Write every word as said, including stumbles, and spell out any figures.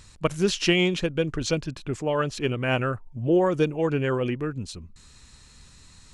But this change had been presented to Florence in a manner more than ordinarily burdensome.